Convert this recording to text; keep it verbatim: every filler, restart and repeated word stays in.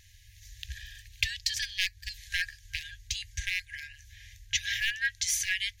Due to the lack of background T program, Johanna decided